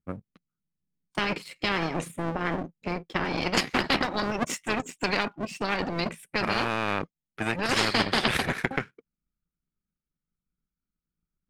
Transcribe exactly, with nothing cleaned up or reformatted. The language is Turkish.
Hı. Sen küçükken yemişsin, ben büyükken yedim. Onu çıtır çıtır yapmışlardı Meksika'da. A! Bir de kızarmış.